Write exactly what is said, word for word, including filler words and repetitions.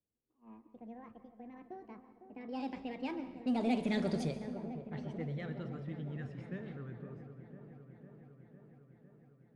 Kita coba ketiko poema batzuta, eta bigarren parte batean, nik galderak itzen alko tutxe. Asiste dira, betoz batzuekin irasiste, edo betoz.